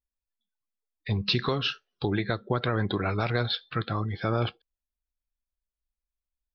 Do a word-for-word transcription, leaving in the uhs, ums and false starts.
En Chicos publica cuatro aventuras largas protagonizadas